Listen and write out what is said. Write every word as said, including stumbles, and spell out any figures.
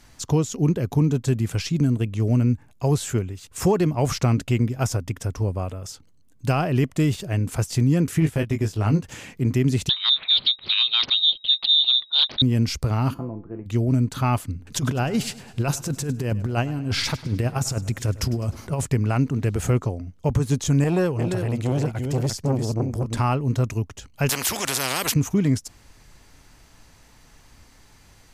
Kurs und erkundete die verschiedenen Regionen ausführlich. Vor dem Aufstand gegen die Assad-Diktatur war das. Da erlebte ich ein faszinierend vielfältiges Land, in dem sich die Sprachen und Religionen trafen. Zugleich lastete der bleierne Schatten der Assad-Diktatur auf dem Land und der Bevölkerung. Oppositionelle und religiöse Aktivisten wurden brutal unterdrückt. Als im Zuge des arabischen Frühlings